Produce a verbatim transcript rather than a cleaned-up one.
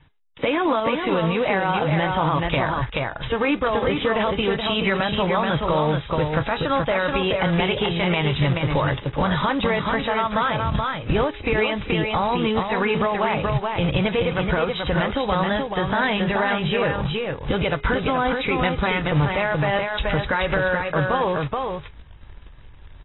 Say hello Say to hello a new era a new of era mental health care. care. Cerebral, Cerebral is here to help you achieve your mental wellness goals with professional therapy and medication management support. one hundred percent online. You'll experience the all-new Cerebral Way, an innovative approach to mental wellness designed around you. You'll get a personalized treatment plan from a therapist, prescriber, or both.